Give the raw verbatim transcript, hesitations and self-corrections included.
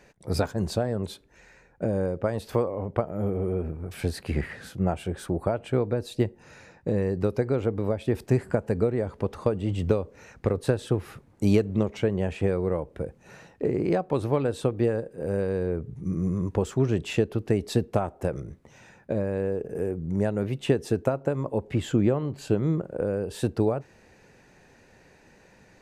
Zachęcając Państwo, wszystkich naszych słuchaczy obecnie do tego, żeby właśnie w tych kategoriach podchodzić do procesów jednoczenia się Europy. Ja pozwolę sobie posłużyć się tutaj cytatem, mianowicie cytatem opisującym sytuację.